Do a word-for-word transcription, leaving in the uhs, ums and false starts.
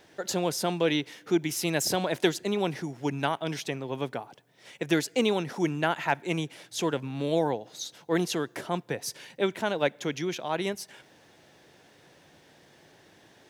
Samaritan was somebody who would be seen as someone, if there's anyone who would not understand the love of God, if there's anyone who would not have any sort of morals or any sort of compass, it would kind of like, to a Jewish audience,